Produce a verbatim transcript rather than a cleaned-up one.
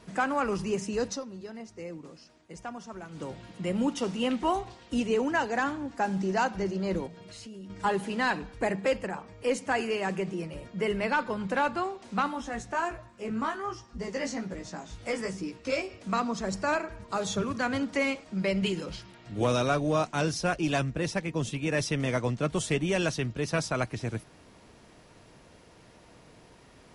Cercano a los dieciocho millones de euros. Estamos hablando de mucho tiempo y de una gran cantidad de dinero. Si al final perpetra esta idea que tiene del megacontrato, vamos a estar en manos de tres empresas. Es decir, que vamos a estar absolutamente vendidos. Guadalagua, Alsa y la empresa que consiguiera ese megacontrato serían las empresas a las que se refiere.